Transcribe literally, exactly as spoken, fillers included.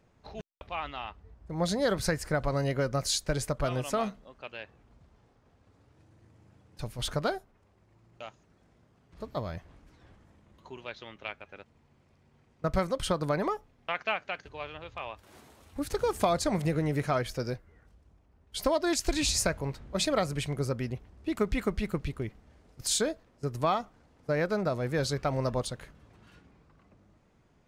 Kurwa pana. To może nie rób sidescrapa na niego na czterysta peny, co? O K D. Co, masz K D? Tak. To dawaj. Kurwa, jeszcze mam traka teraz. Na pewno przeładowanie ma? Tak, tak, tak, tylko uważaj na V V-a. Mów tego V V-a, czemu w niego nie wjechałeś wtedy? Że to ładuje czterdzieści sekund. osiem razy byśmy go zabili. Pikuj, pikuj, pikuj, pikuj. Za trzy, za dwa, za jeden, dawaj, wjeżdżaj tam mu na boczek.